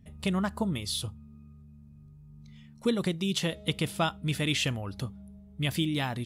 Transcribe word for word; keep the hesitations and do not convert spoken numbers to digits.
che non ha commesso. Quello che dice e che fa mi ferisce molto. Mia figlia ha